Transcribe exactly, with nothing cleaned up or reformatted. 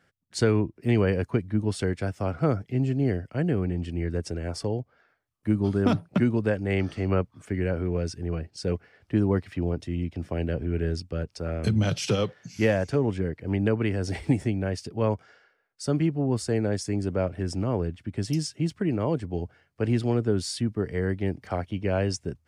So anyway, a quick Google search. I thought, huh, engineer. I know an engineer that's an asshole. Googled him, Googled that name, came up, figured out who it was. Anyway, so do the work if you want to. You can find out who it is. But um, it matched up. Yeah, total jerk. I mean, nobody has anything nice to. Well, some people will say nice things about his knowledge because he's he's pretty knowledgeable, but he's one of those super arrogant, cocky guys that